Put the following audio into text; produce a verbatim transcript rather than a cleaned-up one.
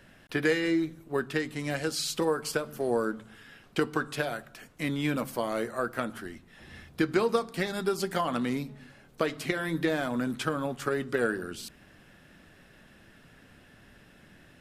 Today, we're taking a historic step forward to protect and unify our country, to build up Canada's economy by tearing down internal trade barriers.